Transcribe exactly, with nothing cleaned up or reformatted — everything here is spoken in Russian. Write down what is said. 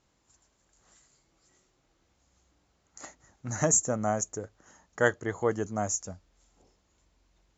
настя настя как приходит настя